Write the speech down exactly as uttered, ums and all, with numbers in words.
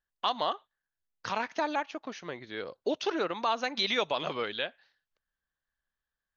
Ama karakterler çok hoşuma gidiyor. Oturuyorum bazen geliyor bana böyle.